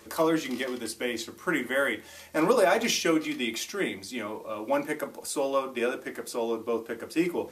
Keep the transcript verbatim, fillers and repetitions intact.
The colors you can get with this bass are pretty varied, and really I just showed you the extremes. You know, uh, one pickup soloed, the other pickup soloed, both pickups equal.